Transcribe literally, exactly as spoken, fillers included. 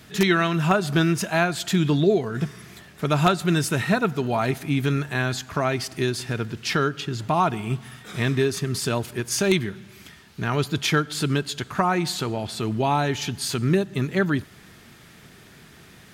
to your own husbands as to the Lord. For the husband is the head of the wife, even as Christ is head of the church, his body, and is himself its Savior. Now as the church submits to Christ, so also wives should submit in everything